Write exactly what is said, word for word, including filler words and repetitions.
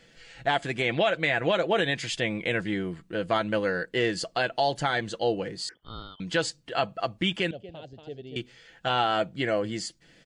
after the game. What man, what what an interesting interview uh, Von Miller is at all times, always. Um, just a, a beacon of positivity. Uh, you know, he's